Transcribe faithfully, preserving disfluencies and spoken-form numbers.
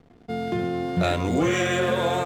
And we'll